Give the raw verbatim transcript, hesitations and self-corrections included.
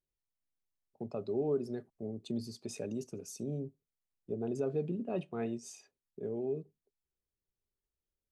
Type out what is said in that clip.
contadores, né, com times de especialistas assim, e analisar a viabilidade, mas eu